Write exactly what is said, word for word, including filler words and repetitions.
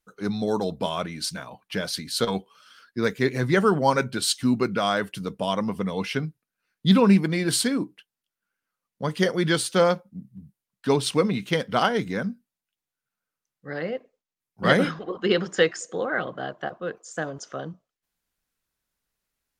immortal bodies now, Jesse. So like, have you ever wanted to scuba dive to the bottom of an ocean? You don't even need a suit. Why can't we just uh, go swimming? You can't die again. Right. Right. We'll be able to explore all that. That would sounds fun.